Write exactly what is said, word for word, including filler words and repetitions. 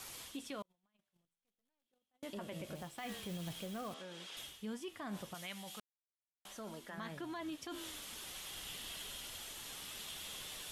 衣装もマイクもつけてない状態で食べてくださいっていうのだけど、うん、よじかんとかの演目そうもいかない幕間にちょっと